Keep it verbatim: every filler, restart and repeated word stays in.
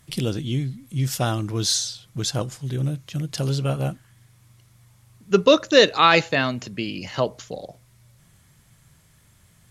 that you you found was was helpful. Do you want to do you want to tell us about that? The book that I found to be helpful